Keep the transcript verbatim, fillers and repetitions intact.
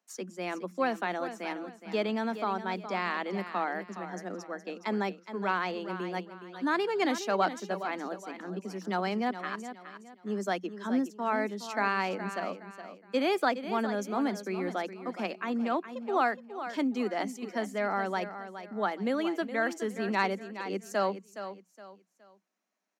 exam, before the final exam, getting on the phone with my dad in the car because my husband was working, and like crying and being like, I'm not even going to show up to the final exam because there's no way I'm going to pass. And he was like, you've come this far, just try. And so it is like one of those moments where you're like, okay, I know people are can do this because there are like, what, millions of nurses in the United States. So